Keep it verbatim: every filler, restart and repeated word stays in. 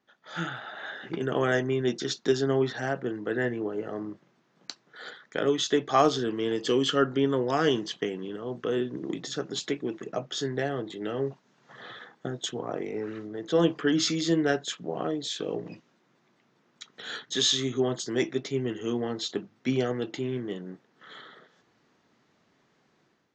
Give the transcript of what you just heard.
You know what I mean? It just doesn't always happen. But anyway, um, gotta always stay positive, man. It's always hard being a Lions fan, you know. But we just have to stick with the ups and downs, you know. That's why, and it's only preseason. That's why. So just to see who wants to make the team and who wants to be on the team, and